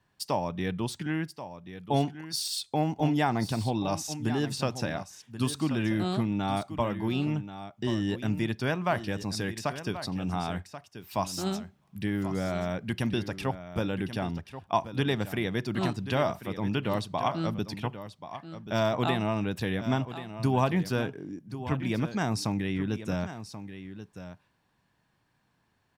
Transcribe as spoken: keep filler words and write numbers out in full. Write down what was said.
stadier, då skulle du stadier, då om, skulle du, om, om hjärnan kan hållas om, om vid liv så att säga, då skulle du ju kunna mm. bara gå in i en virtuell verklighet som ser exakt ut som den här, fast mm. du, uh, du kan byta kropp eller du kan, ja, du lever för evigt och du kan inte dö, för att om du dör så bara, mm. jag byter kropp. Mm. Uh, och det ena och andra det tredje. Men då hade ju inte, problemet med en sån grej är ju lite,